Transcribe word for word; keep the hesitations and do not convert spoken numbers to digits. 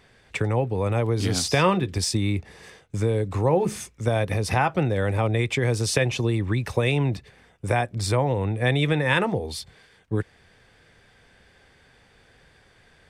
Chernobyl. And I was yes. astounded to see the growth that has happened there and how nature has essentially reclaimed that zone, and even animals were